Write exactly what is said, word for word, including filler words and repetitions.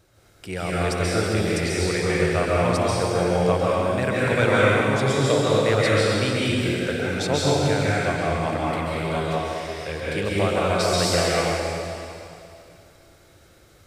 Kiaamista kuultiin juuri meidän valmistelua Mervikkoverojen uusissa on vielä sellainen vinkki, että kun Salto käy takamarkkinoilla kilpailemassa ja